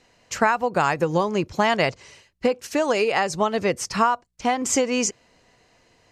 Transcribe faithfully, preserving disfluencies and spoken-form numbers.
Travel guide, The Lonely Planet, picked Philly as one of its top ten cities